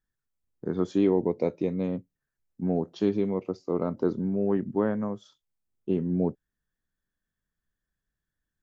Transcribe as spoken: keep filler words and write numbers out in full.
Eso sí, Bogotá tiene muchísimos restaurantes muy buenos y muchos